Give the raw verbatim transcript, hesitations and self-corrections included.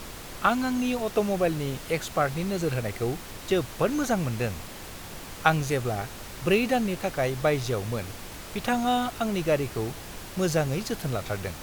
आं आंनि अट'मबाइलनि एक्सपार्टनि नोजोर होनायखौ जोबोद मोजां मोनदों। आं जेब्ला ब्रै दाननि थाखाय बायजोआवमोन, बिथाङा आंनि गारिखौ मोजाङै जोथोन लाथारदों।